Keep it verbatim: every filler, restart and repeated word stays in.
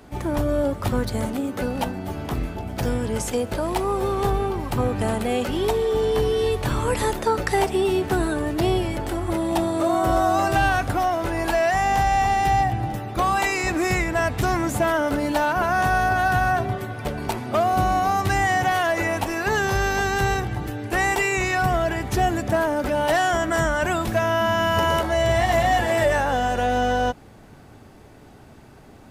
तो खो जाने दो, दूर से तो होगा नहीं, थोड़ा तो करीब आने दो। लाखों मिले कोई भी ना तुम सा मिला, ओ मेरा ये दिल तेरी ओर चलता गया ना रुका मेरे यारा।